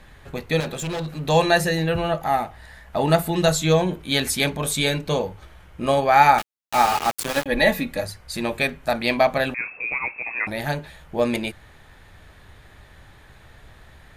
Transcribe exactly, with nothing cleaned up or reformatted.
cuestión. Entonces uno dona ese dinero a, a una fundación y el cien por ciento no va a acciones benéficas, sino que también va para el manejan o administran.